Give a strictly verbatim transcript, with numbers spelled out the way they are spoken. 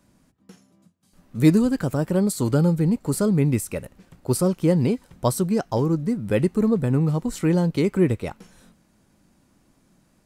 විදුවද කතා කරන්න සූදානම් වෙන්නේ කුසල් මෙන්ඩිස් ගැන. කුසල් කියන්නේ පසුගිය අවුරුද්දේ වැඩිපුරම බැනුම් අහපු ශ්‍රී ලාංකේය ක්‍රීඩකයා.